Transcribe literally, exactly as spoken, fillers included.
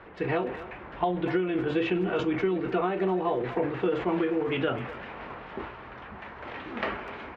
to help hold the drill in position as we drill the diagonal hole from the first one we've already done.